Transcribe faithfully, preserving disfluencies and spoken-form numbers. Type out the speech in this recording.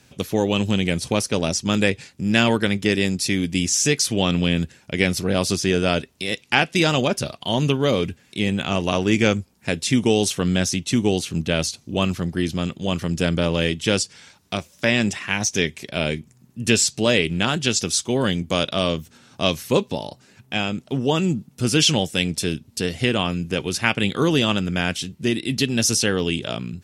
the four one win against Huesca last Monday. Now we're going to get into the six one win against Real Sociedad at the Anoeta on the road in uh, La Liga. Had two goals from Messi, two goals from Dest, one from Griezmann, one from Dembele. Just a fantastic uh, display, not just of scoring, but of of football. Um, one positional thing to to hit on that was happening early on in the match, they, it didn't necessarily um,